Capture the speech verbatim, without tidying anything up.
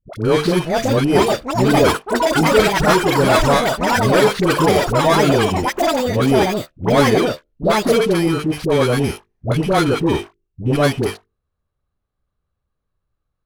Rating మరియు ముందు inter site జనాభా నిరక్షణకు ప్రమాదంలో ఉంది మరియు వాళ్ళు తక్షణ చర్యలు తీసుకోవాలని అధికారులకు డిమాండ్ చేస్తారు.